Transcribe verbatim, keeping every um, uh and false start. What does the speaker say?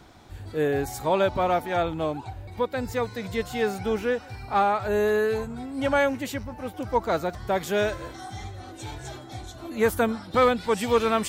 scholę parafialną. Potencjał tych dzieci jest duży, a nie mają gdzie się po prostu pokazać. Także jestem pełen podziwu, że nam się